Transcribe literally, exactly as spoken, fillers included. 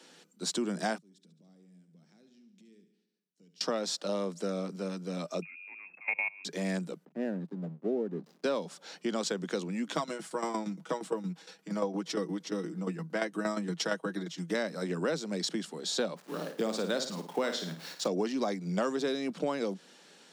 the student athletes to buy in, but how did you get the trust of the the the uh, and the parents and the board itself? You know what I'm saying? Because when you coming from come from, you know, with your with your you know your background, your track record that you got, like your resume speaks for itself. Right. You know what I'm saying? That's no question. So was you like nervous at any point of